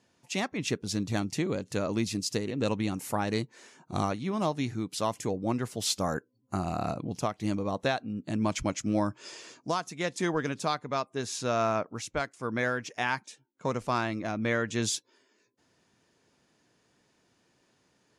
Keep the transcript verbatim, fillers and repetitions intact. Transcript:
Championship is in town too at uh, Allegiant Stadium. That'll be on Friday. Uh, U N L V Hoops off to a wonderful start. Uh, we'll talk to him about that and, and much, much more. A lot to get to. We're going to talk about this, uh, Respect for Marriage Act, codifying, uh, marriages.